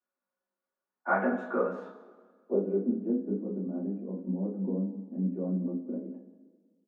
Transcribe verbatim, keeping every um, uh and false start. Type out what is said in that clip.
Adam's Curse was written just before the marriage of Mort Gonne and John McBride.